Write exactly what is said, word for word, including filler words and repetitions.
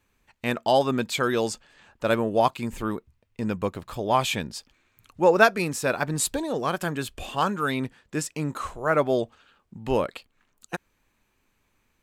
and all the materials that I've been walking through in the book of Colossians. Well, with that being said, I've been spending a lot of time just pondering this incredible book.